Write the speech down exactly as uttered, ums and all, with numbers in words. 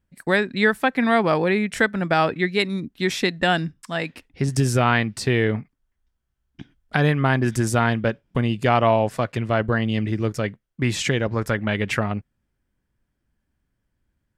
Where you're a fucking robot. What are you tripping about? You're getting your shit done. Like his design too. I didn't mind his design, but when he got all fucking vibraniumed, he looked like he straight up looked like Megatron.